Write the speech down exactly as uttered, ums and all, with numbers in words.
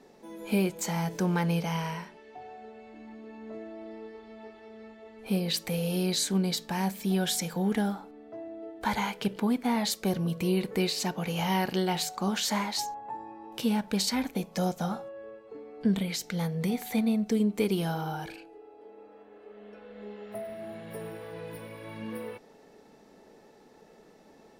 hecha a tu manera. Este es un espacio seguro para que puedas permitirte saborear las cosas que, a pesar de todo, resplandecen en tu interior.